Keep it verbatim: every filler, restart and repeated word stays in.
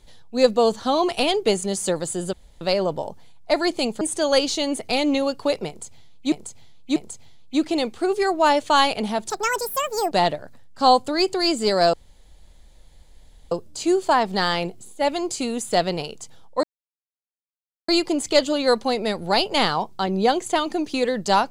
We have both home and business services available. Everything from installations and new equipment. You, you, you can improve your Wi-Fi and have technology serve you better. Call three three zero, two five nine, seven two seven eight or you can schedule your appointment right now on youngstown computer dot com.